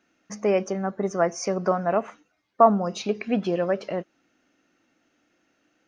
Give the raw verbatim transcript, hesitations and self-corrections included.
настоятельно призвать всех доноров помочь ликвидировать это.